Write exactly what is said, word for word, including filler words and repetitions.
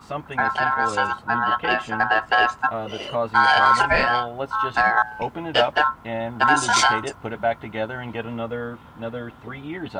something as simple as lubrication uh, that's causing the problem, well, let's just open it up and relubricate it, put it back together, and get another another three years out.